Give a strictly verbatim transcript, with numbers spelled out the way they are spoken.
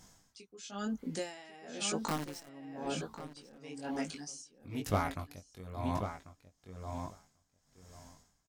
de sokan bizalommal, sokan végre meg lesz. Mit várnak ettől a... Mit várnak ettől a